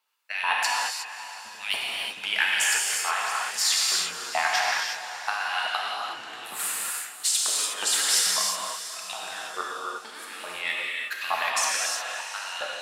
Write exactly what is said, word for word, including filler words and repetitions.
that might be asked by supernatural. Uh, spoilers for some other alien comics, but